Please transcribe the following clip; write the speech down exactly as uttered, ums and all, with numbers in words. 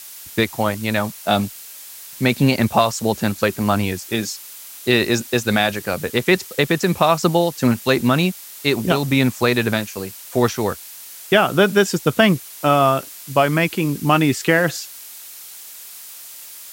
Bitcoin, you know, um, making it impossible to inflate the money is, is, is, is the magic of it. If it's, if it's impossible to inflate money, it yeah. will be inflated eventually, for sure. Yeah, th- this is the thing. Uh, by making money scarce,